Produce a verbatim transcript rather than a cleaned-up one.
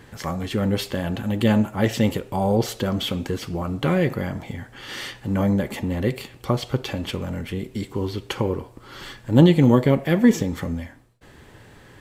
as long as you understand. And again, I think it all stems from this one diagram here, and knowing that kinetic plus potential energy equals a total. And then you can work out everything from there.